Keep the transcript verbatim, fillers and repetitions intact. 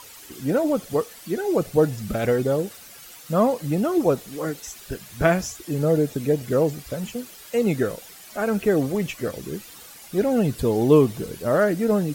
You know what work? You know what works better though? No, you know what works the best in order to get girls' attention? Any girl. I don't care which girl, dude. You don't need to look good, alright? You don't need